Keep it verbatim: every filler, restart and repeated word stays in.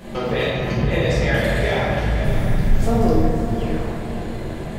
Okay, in this area, yeah.